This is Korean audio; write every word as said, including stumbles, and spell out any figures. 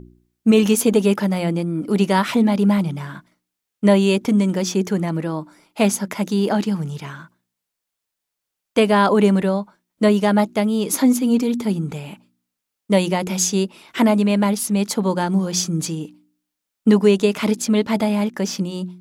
멜기세덱에 관하여는 우리가 할 말이 많으나 너희의 듣는 것이 둔함으로 해석하기 어려우니라. 때가 오래므로 너희가 마땅히 선생이 될 터인데 너희가 다시 하나님의 말씀의 초보가 무엇인지 누구에게 가르침을 받아야 할 것이니